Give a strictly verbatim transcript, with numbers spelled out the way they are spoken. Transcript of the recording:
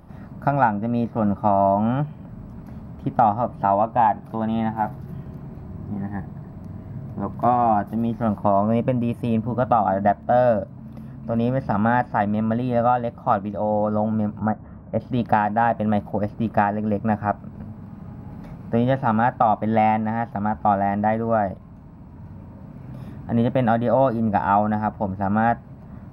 ข้างหลังจะมีส่วนของที่ต่อกับเสาอากาศตัวนี้นะครับนี่นะฮะแล้วก็จะมีส่วนของตัวนี้เป็น ดี ซี input ก็ต่ออะแดปเตอร์ตัวนี้ไม่สามารถใส่เมมโมรี่แล้วก็เรคคอร์ดวิดีโอลง เอส ดี card ได้เป็น micro เอส ดี card เล็กๆนะครับตัวนี้จะสามารถต่อเป็น แลน นะฮะสามารถต่อ แลน ได้ด้วยอันนี้จะเป็น audio in กับ out นะครับผมสามารถ